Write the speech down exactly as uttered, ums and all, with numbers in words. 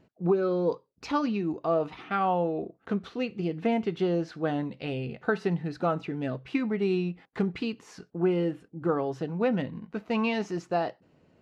will tell you of how complete the advantage is when a person who's gone through male puberty competes with girls and women. The thing is, is that